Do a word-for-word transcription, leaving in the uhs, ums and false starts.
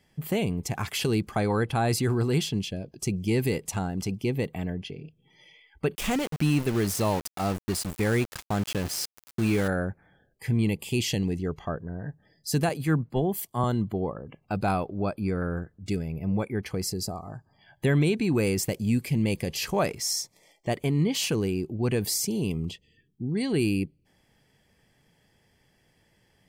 thing to actually prioritize your relationship, to give it time, to give it energy. But can it be the result of this very conscious, clear communication with your partner so that you're both on board about what you're doing and what your choices are? There may be ways that you can make a choice that initially would have seemed really